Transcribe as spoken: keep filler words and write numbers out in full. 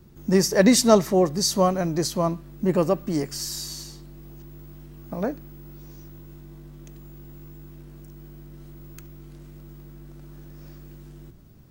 this additional force, this one and this one, because of P x. All right.